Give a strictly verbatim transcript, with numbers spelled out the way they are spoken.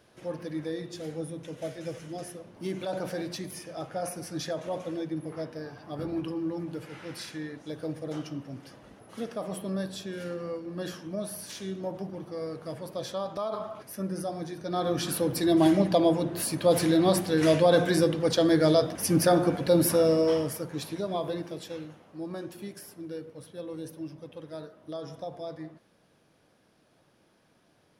Porterii de aici au văzut o partidă frumoasă. Ei pleacă fericiți acasă, sunt și aproape. Noi, din păcate, avem un drum lung de făcut și plecăm fără niciun punct. Cred că a fost un meci, un meci frumos și mă bucur că, că a fost așa, dar sunt dezamăgit că n-am reușit să obținem mai mult. Am avut situațiile noastre, la doua repriză după ce am egalat, simțeam că putem să, să câștigăm. A venit acel moment fix unde Pospielov este un jucător care l-a ajutat pe Adi.